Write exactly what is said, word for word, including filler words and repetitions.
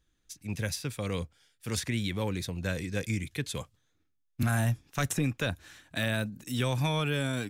intresse för att, för att skriva och liksom det, det yrket så? Nej, faktiskt inte. Eh, jag har eh,